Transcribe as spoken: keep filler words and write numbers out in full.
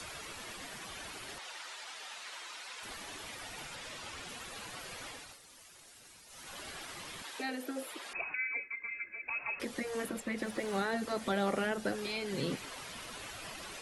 Claro, estos que tengo esas fechas, tengo algo para ahorrar también y